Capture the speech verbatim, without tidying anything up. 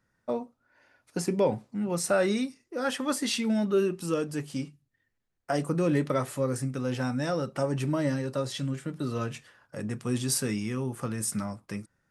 Eu falei assim, bom, não vou sair, eu acho que eu vou assistir um ou dois episódios aqui. Aí quando eu olhei pra fora, assim, pela janela, tava de manhã e eu tava assistindo o último episódio. Aí depois disso aí eu falei assim, não, tem.